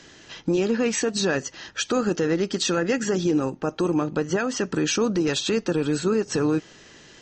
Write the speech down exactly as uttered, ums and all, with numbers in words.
Нельга іх саджаць. Што гэта, вялікі чалавек загінуў, па турмах бадзяўся, прыйшоў, ды яшчэ і тэрарызуе цэлую